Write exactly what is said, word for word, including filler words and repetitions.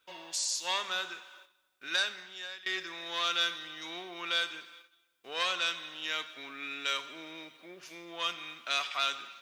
الصمد لم يلد ولم يولد ولم يكن له كفوا أحد.